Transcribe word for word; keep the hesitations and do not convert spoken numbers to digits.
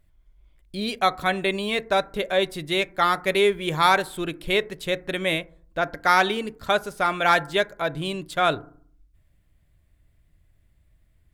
ई अखण्डनीय तथ्य अछि जे कांकरेविहार सुरखेत क्षेत्रमे तत्कालीन खश साम्राज्यक अधीन छल।